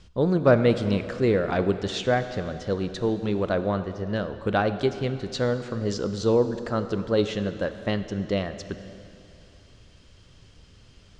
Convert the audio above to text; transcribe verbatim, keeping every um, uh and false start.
Only by making it clear I would distract him until he told me what I wanted to know could I get him to turn from his absorbed contemplation of that phantom dance, but